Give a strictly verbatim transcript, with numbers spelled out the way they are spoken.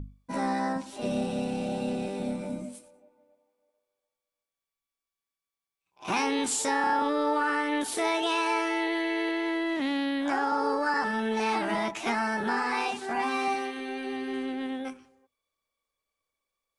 The fifth. And so once again, no America, my friend,